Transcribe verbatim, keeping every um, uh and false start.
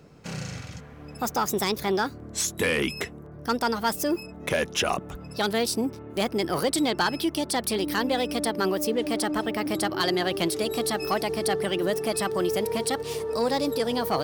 Was darf's denn sein, Fremder? Steak. Kommt da noch was zu? Ketchup. Ja, und welchen? Wir hätten den Original Barbecue Ketchup, Chili Cranberry Ketchup, Mango Zwiebel Ketchup, Paprika Ketchup, All American Steak Ketchup, Kräuter Ketchup, Curry Gewürz Ketchup, Honig Senf Ketchup oder den Thüringer Forst.